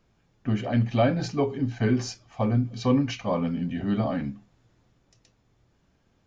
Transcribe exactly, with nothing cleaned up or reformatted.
Durch ein kleines Loch im Fels fallen Sonnenstrahlen in die Höhle ein.